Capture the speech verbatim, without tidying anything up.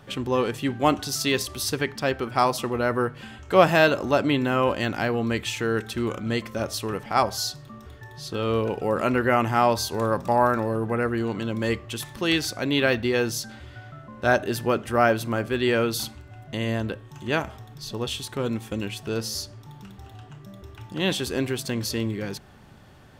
below. If you want to see a specific type of house or whatever, go ahead, let me know, and I will make sure to make that sort of house. So, or underground house, or a barn, or whatever you want me to make. Just please, I need ideas. That is what drives my videos. And yeah, so let's just go ahead and finish this. Yeah, it's just interesting seeing you guys.